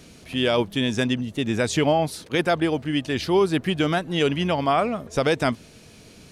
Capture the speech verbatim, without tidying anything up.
puis à obtenir des indemnités des assurances, rétablir au plus vite les choses et puis de maintenir une vie normale. Ça va être un